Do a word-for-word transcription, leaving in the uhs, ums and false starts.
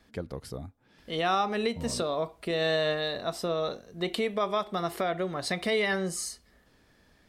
enkelt också. Ja, men lite och... så. Och eh, alltså, det kan ju bara vara att man har fördomar. Sen kan ju ens